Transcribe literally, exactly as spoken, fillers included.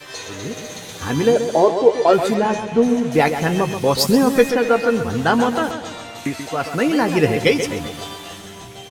हामीलाई अर्को अल्छी लाग्दो व्याख्यानमा बस्ने अपेक्षा गर्छन् भन्दा म त विश्वास नै लागिरहेकै छैन।